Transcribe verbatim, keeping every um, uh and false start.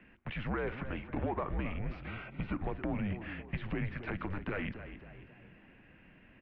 which is rare for me, but what that means is that my body is ready to take on the day.